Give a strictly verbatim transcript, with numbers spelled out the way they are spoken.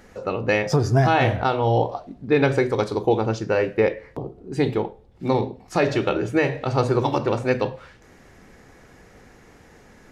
だったので、そうですね。はい。あの、連絡先とかちょっと交換させていただいて、選挙の最中からですね、賛成と頑張ってますねと。